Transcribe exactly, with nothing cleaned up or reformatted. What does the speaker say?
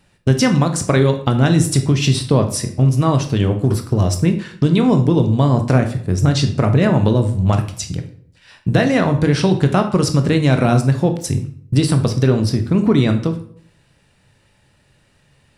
Затем Макс провел анализ текущей ситуации. Он знал, что у него курс классный, но у него было мало трафика, значит проблема была в маркетинге. Далее он перешел к этапу рассмотрения разных опций. Здесь он посмотрел на своих конкурентов,